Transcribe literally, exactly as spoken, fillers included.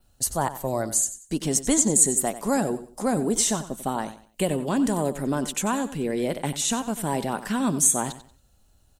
platforms, because businesses that grow grow with Shopify. Get a one dollar per month trial period at shopify dot com slash